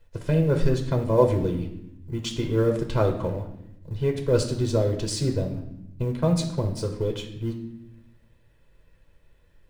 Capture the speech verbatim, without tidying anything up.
The fame of his convolvuli reached the ear of the Taiko, and he expressed a desire to see them, in consequence of which he